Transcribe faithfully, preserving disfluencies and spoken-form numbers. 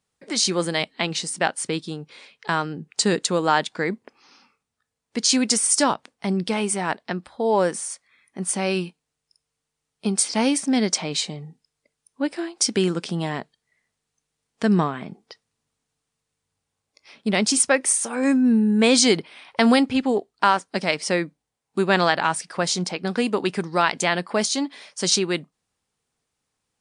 that she wasn't anxious about speaking um, to, to a large group. But she would just stop and gaze out and pause and say, in today's meditation, we're going to be looking at the mind. You know, and she spoke so measured. And when people asked, okay, so we weren't allowed to ask a question technically, but we could write down a question. So she would